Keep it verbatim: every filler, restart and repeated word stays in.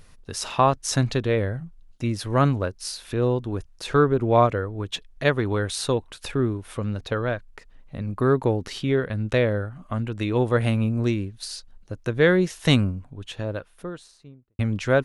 This hot, scented air, these runlets filled with turbid water which everywhere soaked through from the Terek and gurgled here and there under the overhanging leaves, that the very thing which had at first seemed to him dreadful